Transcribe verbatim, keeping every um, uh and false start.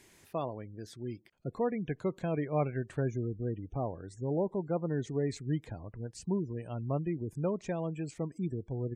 following this week. According to Cook County Auditor Treasurer Brady Powers, the local governor's race recount went smoothly on Monday with no challenges from either political